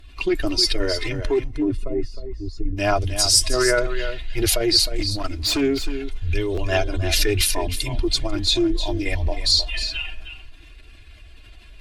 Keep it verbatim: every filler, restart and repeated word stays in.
Click on a stereo input interface. We'll see now that it's a stereo interface in one and two. They're all now going to be fed from inputs one and two on the M box.